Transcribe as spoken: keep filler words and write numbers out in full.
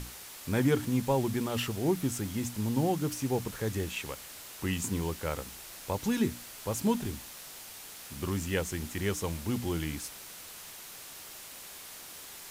«На верхней палубе нашего офиса есть много всего подходящего», — пояснила Карен. «Поплыли? Посмотрим?» Друзья с интересом выплыли из